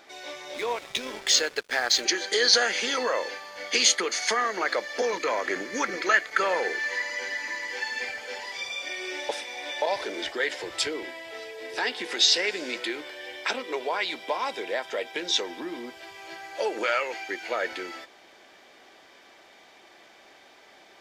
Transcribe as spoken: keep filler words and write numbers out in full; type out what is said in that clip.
Your Duke, said the passengers, is a hero. He stood firm like a bulldog and wouldn't let go. Falcon was grateful, too. Thank you for saving me, Duke. I don't know why you bothered after I'd been so rude. Oh, well, replied Duke.